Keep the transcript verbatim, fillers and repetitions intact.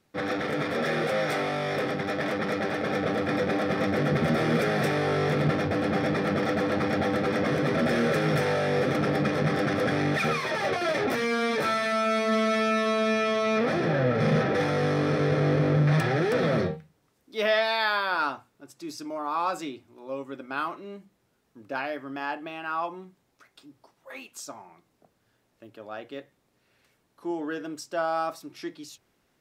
Yeah! Let's do some more Ozzy. A little Over the Mountain from Diary of a Madman album. Freaking great song. Think you'll like it. Cool rhythm stuff, some tricky